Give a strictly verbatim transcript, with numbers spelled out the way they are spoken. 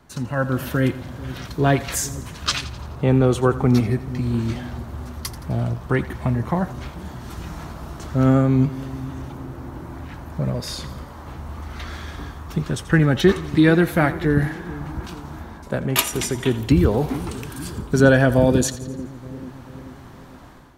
Some Harbor Freight lights, and those work when you hit the uh, brake on your car. Um, what else? I think that's pretty much it. The other factor that makes this a good deal is that I have all this